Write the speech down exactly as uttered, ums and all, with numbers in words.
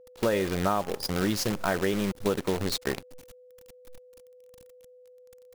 plays, and novels in recent Iranian political history.